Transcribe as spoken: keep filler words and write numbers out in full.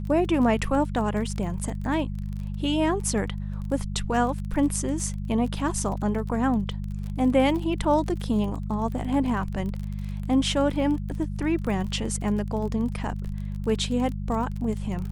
"Where do my twelve daughters dance at night?" He answered, "With twelve princes in a castle underground." And then he told the king all that had happened, and showed him the three branches and the golden cup which he had brought with him.